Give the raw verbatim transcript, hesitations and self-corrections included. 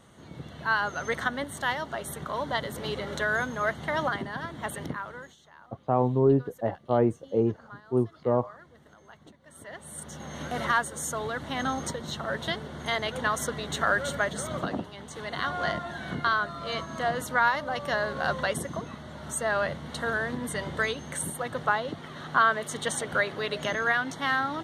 Um, a recumbent style bicycle that is made in Durham, North Carolina, and has an outer shell. It goes about eighteen miles an hour with an electric assist. It has a solar panel to charge it, and it can also be charged by just plugging into an outlet. Um, it does ride like a, a bicycle, so it turns and brakes like a bike. Um, it's a, just a great way to get around town.